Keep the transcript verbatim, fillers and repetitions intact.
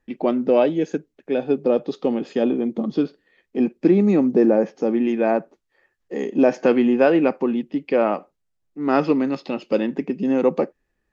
Y cuando hay esa clase de tratos comerciales, entonces el premium de la estabilidad, eh, la estabilidad y la política más o menos transparente que tiene Europa